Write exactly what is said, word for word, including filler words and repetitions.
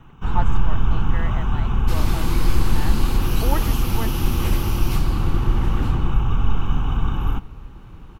causes more anger and like more emotions, or just more